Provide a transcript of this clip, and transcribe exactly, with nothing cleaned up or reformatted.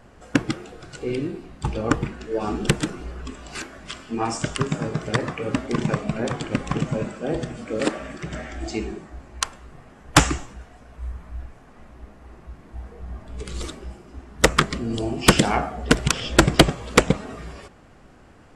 n dot one mask two fifty-five dot two fifty-five dot two fifty-five dot zero. No sharp